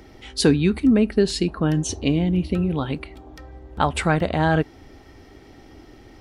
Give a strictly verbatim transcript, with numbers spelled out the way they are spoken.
So you can make this sequence anything you like. I'll try to add a